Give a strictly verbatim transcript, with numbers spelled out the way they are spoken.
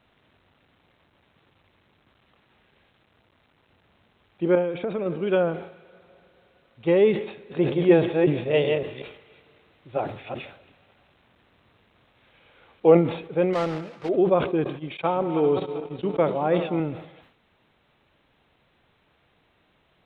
Liebe Schwestern und Brüder, Geld regiert die Welt, sagen viele. Und wenn man beobachtet, wie schamlos die Superreichen